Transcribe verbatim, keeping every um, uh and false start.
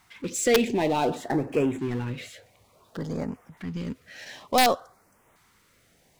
It saved my life and it gave me a life. Brilliant, brilliant. Well,